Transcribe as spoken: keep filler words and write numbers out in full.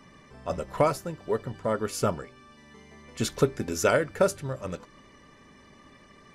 On the Crosslink Work in Progress summary, just click the desired customer on the